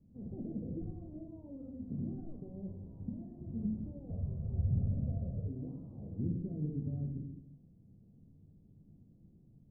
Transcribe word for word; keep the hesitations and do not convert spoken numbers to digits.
This guy was about